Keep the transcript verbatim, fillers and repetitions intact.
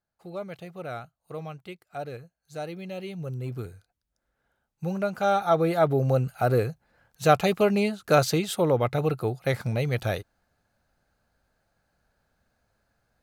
खुगा मेथाइफोरा र'मान्टिक आरो जारिमिनारि मोन्नैबो, मुंदांखा आबै-आबौमोन आरो जाथायफोरनि गासै सल' बाथाफोरखौ रायखांनाय मेथाइ।